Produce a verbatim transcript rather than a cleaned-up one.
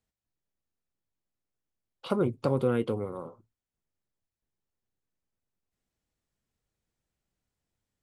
多分行ったことないと思うな。